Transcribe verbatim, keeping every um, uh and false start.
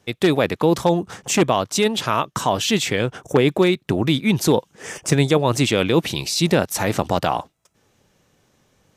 对外的沟通，确保监察考试权回归独立运作。前天央广记者刘品希的采访报道。